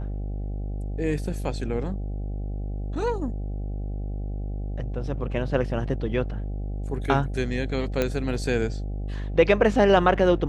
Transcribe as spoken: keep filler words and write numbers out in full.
Eh, esto es fácil, ¿verdad? ¡Ah! Entonces, ¿por qué no seleccionaste Toyota? Porque Ah, tenía que parecer Mercedes. ¿de qué empresa es la marca de automóviles